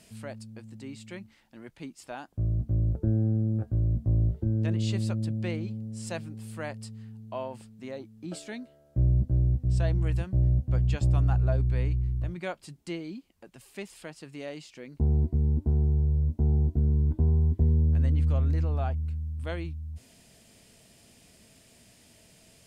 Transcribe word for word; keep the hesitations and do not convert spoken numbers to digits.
fret of the D string and repeats that. Then it shifts up to B, seventh fret of the A, E string. Same rhythm, but just on that low B. Then we go up to D at the fifth fret of the A string. And then you've got a little like very